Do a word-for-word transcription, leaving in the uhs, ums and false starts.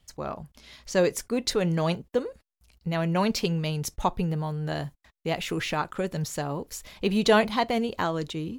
as well. So it's good to anoint them. Now, anointing means popping them on the, the actual chakra themselves. If you don't have any allergies,